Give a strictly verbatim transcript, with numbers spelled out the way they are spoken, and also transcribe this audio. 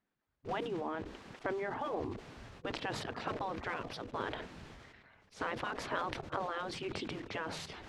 when you want, from your home, with just a couple of drops of blood. Cyfox Health allows you to do just